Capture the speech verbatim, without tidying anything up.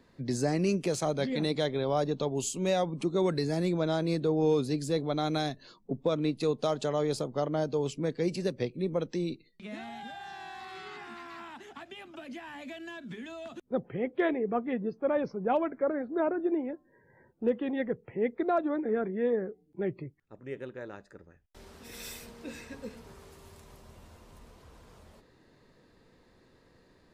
Designing के साथ रखने का एक रिवाज है, तो अब उसमें अब चूंकि वो डिजाइनिंग बनानी है तो वो जिग जैग बनाना है, ऊपर नीचे उतार चढ़ाव ये सब करना है, तो उसमें कई चीजें फेंकनी पड़ती। अभी मजा आएगा ना भिड़ो। फेंक के नहीं, बाकी जिस तरह ये सजावट कर रहे हैं इसमें हर्ज नहीं है, लेकिन ये कि फेंकना जो है ना यार ये नहीं ठीक। अपनी अकल का इलाज करवाए।